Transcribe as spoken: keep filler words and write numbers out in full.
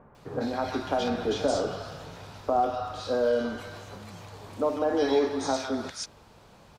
And you have to challenge yourself. But um, not many horses have been